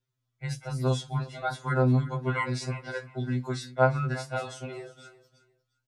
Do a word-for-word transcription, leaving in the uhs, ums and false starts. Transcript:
Estas dos últimas fueron muy populares entre el público hispano de Estados Unidos.